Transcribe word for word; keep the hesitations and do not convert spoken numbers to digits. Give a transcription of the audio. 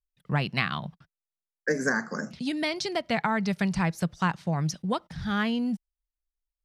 right now. Exactly. You mentioned that there are different types of platforms. What kinds